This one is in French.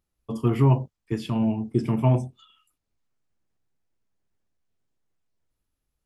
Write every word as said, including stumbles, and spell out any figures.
Autre jour, question, question France.